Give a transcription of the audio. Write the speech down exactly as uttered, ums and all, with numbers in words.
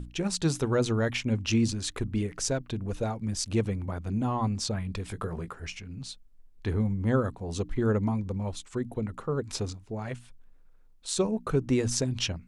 Just as the resurrection of Jesus could be accepted without misgiving by the non-scientific early Christians, to whom miracles appeared among the most frequent occurrences of life, so could the ascension,